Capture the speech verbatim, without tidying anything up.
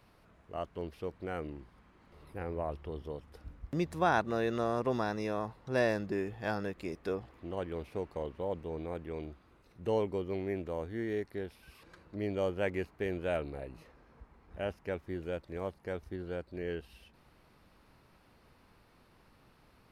látomszok nem, nem változott. Mit várna ön a Románia leendő elnökétől? Nagyon sok az adó, nagyon dolgozunk mind a hülyék, és mind az egész pénz elmegy. Ezt kell fizetni, azt kell fizetni, és